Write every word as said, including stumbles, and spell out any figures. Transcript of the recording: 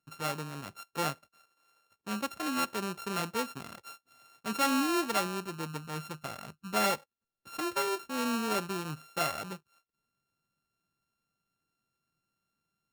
of writing the next book. And what's going to happen to my business? And so I knew that I needed to diversify. But sometimes when you are being fed